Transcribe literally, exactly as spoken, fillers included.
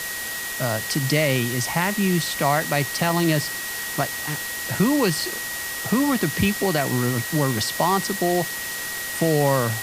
uh, today is have you start by telling us, like, who was, who were the people that were were responsible for